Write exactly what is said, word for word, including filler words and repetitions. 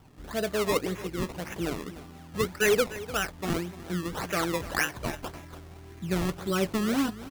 credible witnesses and testimony, the greatest platform and the strongest asset. That's life in love.